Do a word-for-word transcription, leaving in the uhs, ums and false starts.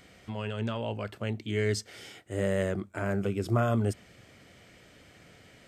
I know over twenty years, um, and like his mum and his